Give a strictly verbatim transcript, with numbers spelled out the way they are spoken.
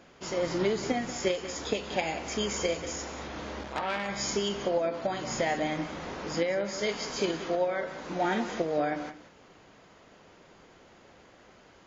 It says nuisance six, Kit Kat T six, R C four point seven, zero six two four one four.